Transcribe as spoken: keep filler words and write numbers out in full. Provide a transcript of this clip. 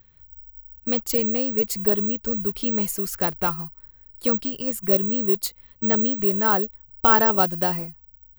ਮੈਂ ਚੇਨਈ ਵਿੱਚ ਗਰਮੀ ਤੋਂ ਦੁਖੀ ਮਹਿਸੂਸ ਕਰਦਾ ਹਾਂ ਕਿਉਂਕਿ ਇਸ ਗਰਮੀ ਵਿੱਚ ਨਮੀ ਦੇ ਨਾਲ ਪਾਰਾ ਵੱਧਦਾ ਹੈ।